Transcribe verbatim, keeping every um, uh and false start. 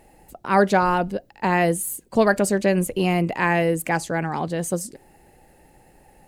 Our job as colorectal surgeons and as gastroenterologists